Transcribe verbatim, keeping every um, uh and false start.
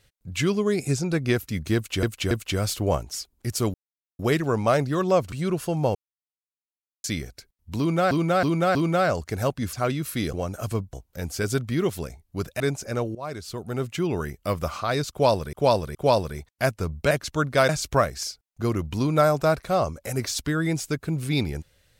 Jewelry isn't a gift you give, give, give just once. It's a way to remind your loved beautiful moment. See it. Blue Nile, Blue Nile, Blue Nile, Blue Nile can help you how you feel one of a and says it beautifully with evidence and a wide assortment of jewelry of the highest quality, quality, quality at the expert guidance price. Go to Blue Nile dot com and experience the convenience.